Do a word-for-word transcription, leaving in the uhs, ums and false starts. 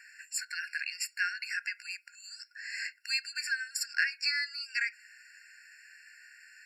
Setelah terinstall di H P Bu Ibu, Bu Ibu bisa langsung aja nih ngerek